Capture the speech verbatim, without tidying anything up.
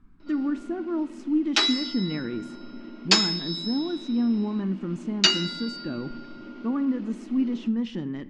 There were several Swedish missionaries. One, a zealous young woman from San Francisco, going to the Swedish mission at